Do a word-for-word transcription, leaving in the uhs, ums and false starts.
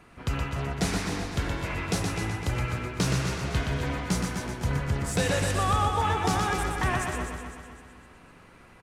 Say that small boy once asked